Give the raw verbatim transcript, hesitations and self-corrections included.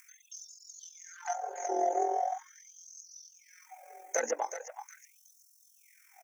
तर्जमा